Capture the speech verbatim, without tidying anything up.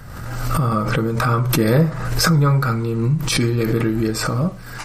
어, 그러면 다 함께 성령 강림 주일 예배를 위해서